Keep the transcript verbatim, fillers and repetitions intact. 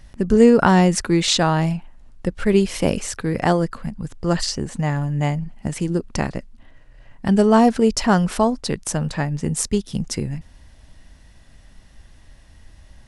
The blue eyes grew shy, the pretty face grew eloquent with blushes now and then as he looked at it, and the lively tongue faltered sometimes in speaking to it.